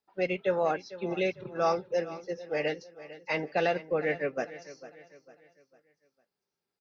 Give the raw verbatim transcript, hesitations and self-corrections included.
Merit awards, cumulative long services medals, and color-coded ribbons.